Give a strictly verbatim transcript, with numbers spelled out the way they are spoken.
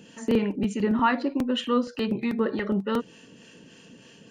sehen, wie sie den heutigen Beschluss gegenüber ihren Bürgern